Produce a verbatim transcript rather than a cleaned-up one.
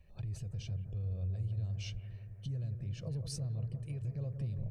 A részletesebb leírás, kijelentés azok számára, akit érdekel a téma,